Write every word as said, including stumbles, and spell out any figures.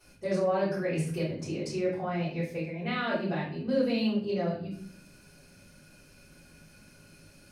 There's a lot of grace given to you. To your point, you're figuring out, you might be moving, you know, you